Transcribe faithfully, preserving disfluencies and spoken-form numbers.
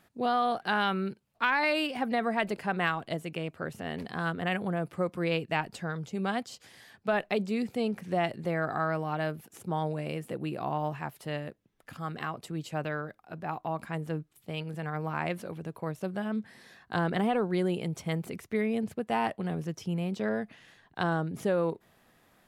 Well, um, I have never had to come out as a gay person, um, and I don't want to appropriate that term too much, but I do think that there are a lot of small ways that we all have to come out to each other about all kinds of things in our lives over the course of them. Um, and I had a really intense experience with that when I was a teenager. Um, so